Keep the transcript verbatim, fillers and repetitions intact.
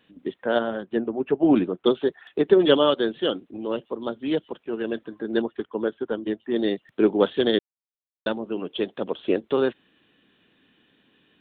está yendo mucho público. Entonces, este es un llamado de atención, no es por más días, porque obviamente entendemos que el comercio también tiene preocupaciones, hablamos de un ochenta por ciento de